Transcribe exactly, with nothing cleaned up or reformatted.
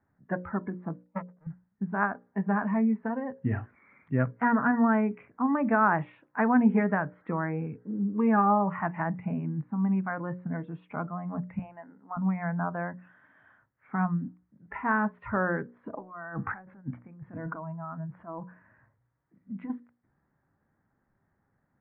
the purpose of pain. Is that is that how you said it? Yeah. Yep. And I'm like, oh my gosh, I want to hear that story. We all have had pain. So many of our listeners are struggling with pain in one way or another, from past hurts or present things that are going on. And so just